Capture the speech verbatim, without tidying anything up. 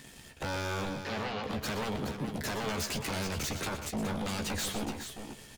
Karlovarský kraj například má těch svůj